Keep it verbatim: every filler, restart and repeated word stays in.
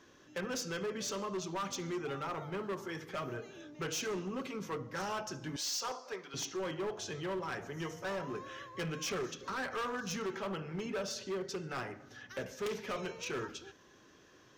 And listen, there may be some others watching me that are not a member of Faith Covenant, but you're looking for God to do something to destroy yokes in your life, in your family, in the church. I urge you to come and meet us here tonight at Faith Covenant Church.